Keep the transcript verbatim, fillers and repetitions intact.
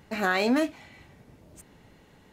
Geheime